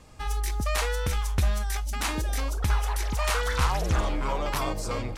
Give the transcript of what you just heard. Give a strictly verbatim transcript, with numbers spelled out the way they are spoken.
I'm gonna pop some